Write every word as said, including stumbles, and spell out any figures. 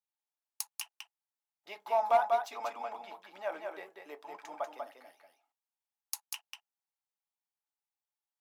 Gikomba ekiruma dungu ginyalo yude le pum tumba Kenya kai.